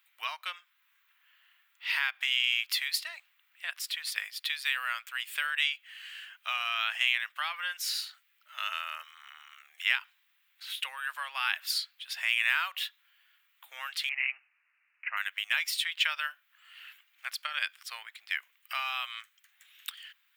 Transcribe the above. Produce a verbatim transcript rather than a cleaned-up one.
welcome. Happy Tuesday? Yeah, it's Tuesday. It's Tuesday around three thirty, uh, hanging in Providence. Um, yeah, story of our lives. Just hanging out, quarantining, trying to be nice to each other. That's about it. That's all we can do. Um,